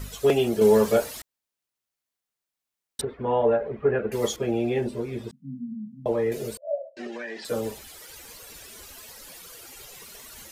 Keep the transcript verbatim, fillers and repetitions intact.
swinging door, but so small that we couldn't have the door swinging in, so we used the way it was in the way. So